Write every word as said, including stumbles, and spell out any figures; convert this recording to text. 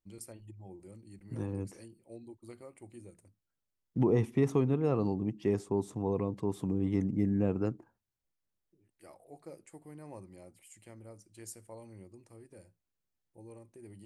Önce sen yirmi oluyorsun. yirmiye on dokuz. Evet. En, on dokuza kadar çok iyi zaten. Bu F P S oyunları aran oldu mu? Hiç C S olsun, Valorant olsun öyle yeni, yenilerden. Ya o kadar çok oynamadım ya. Küçükken biraz C S falan oynuyordum tabii de. Valorant değil de